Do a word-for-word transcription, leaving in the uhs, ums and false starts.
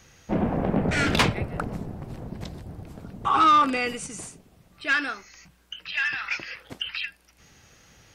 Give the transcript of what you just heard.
Okay, good. Oh man, this is Jono. Jono.